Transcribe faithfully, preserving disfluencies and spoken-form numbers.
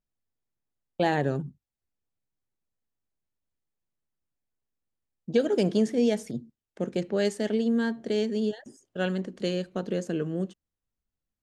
Claro. Yo creo que en quince días sí, porque puede ser Lima tres días, realmente tres, cuatro días a lo mucho.